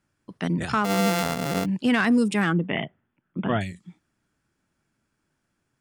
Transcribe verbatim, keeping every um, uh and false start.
and yeah. problem. And, you know, I moved around a bit. But. Right.